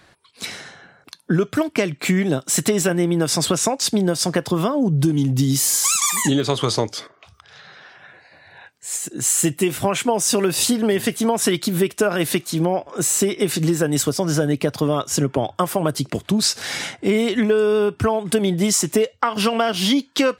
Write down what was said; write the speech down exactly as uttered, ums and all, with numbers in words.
Le plan calcul, c'était les années mille neuf cent soixante, mille neuf cent quatre-vingts ou deux mille dix ? mille neuf cent soixante. C'était franchement sur le film, et effectivement, c'est l'équipe Vector, et effectivement, c'est les années soixante, les années quatre-vingts, c'est le plan informatique pour tous. Et le plan deux mille dix, c'était argent magique